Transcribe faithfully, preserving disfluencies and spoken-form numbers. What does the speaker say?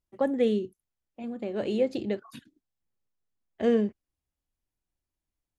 quân gì? Em có thể gợi ý cho chị được không? Ừ.